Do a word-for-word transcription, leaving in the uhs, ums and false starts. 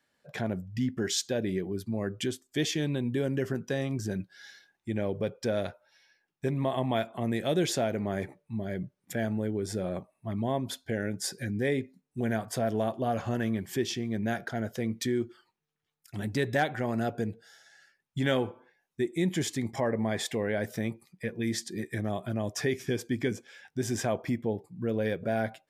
kind of deeper study. It was more just fishing and doing different things. And, you know, but, uh, then my, on my, on the other side of my, my family was, uh, my mom's parents, and they went outside a lot, lot of hunting and fishing and that kind of thing too. And I did that growing up. And, you know, the interesting part of my story, I think, at least, and I'll, and I'll take this because this is how people relay it back.